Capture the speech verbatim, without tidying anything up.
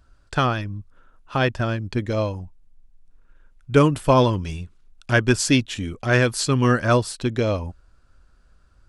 Time, high time to go. Don't follow me, I beseech you, I have somewhere else to go.